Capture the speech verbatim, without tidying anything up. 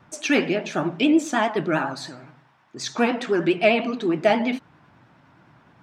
triggered from inside the browser. The script will be able to identify